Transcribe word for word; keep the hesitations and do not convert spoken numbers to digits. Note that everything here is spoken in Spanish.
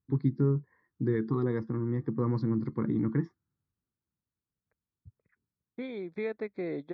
un poquito de toda la gastronomía que podamos encontrar por ahí, ¿no crees? Sí, fíjate que yo